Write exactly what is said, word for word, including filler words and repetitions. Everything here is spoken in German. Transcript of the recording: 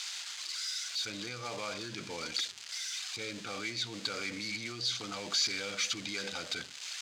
Sein Lehrer war Hildebold, der in Paris unter Remigius von Auxerre studiert hatte.